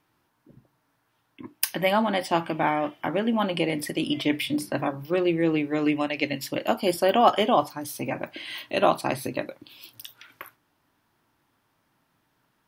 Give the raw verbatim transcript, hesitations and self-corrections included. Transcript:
I think I want to talk about, I really want to get into the Egyptian stuff. I really, really, really want to get into it. Okay, so it all, it all ties together. It all ties together.